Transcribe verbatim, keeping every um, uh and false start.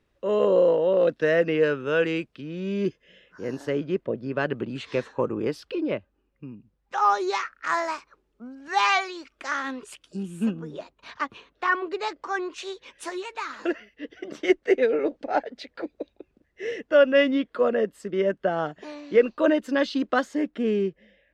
O, ten je veliký. Jen se jdi podívat blíž ke vchodu jeskyně. Hm. To je ale velikánský svět. A tam, kde končí, co je dál? Jdi ty hlupáčku. To není konec světa, jen konec naší paseky.